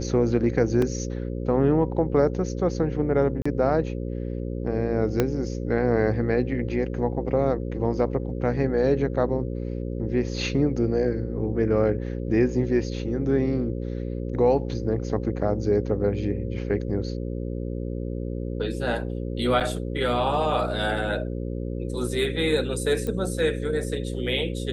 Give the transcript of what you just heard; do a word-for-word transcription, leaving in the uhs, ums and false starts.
pessoas ali que às vezes estão em uma completa situação de vulnerabilidade. É, às vezes, né, remédio, dinheiro que vão comprar, que vão usar para comprar remédio, acabam investindo, né, ou melhor, desinvestindo em golpes, né, que são aplicados aí através de, de fake news. Pois é. E eu acho pior, é, inclusive, não sei se você viu recentemente